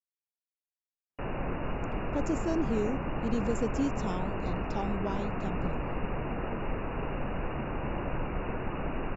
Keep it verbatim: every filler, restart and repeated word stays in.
Patterson Hill, University Town and Tong Wai Temple.